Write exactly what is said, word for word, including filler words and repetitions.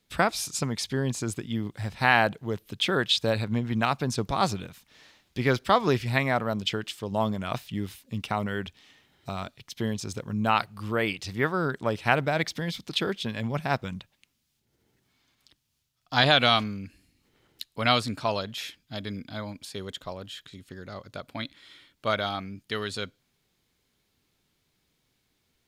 perhaps some experiences that you have had with the church that have maybe not been so positive. Because probably if you hang out around the church for long enough, you've encountered uh, experiences that were not great. Have you ever like had a bad experience with the church, and, and what happened? I had, um, when I was in college, I didn't, I won't say which college because you figured it out at that point, but um, there was a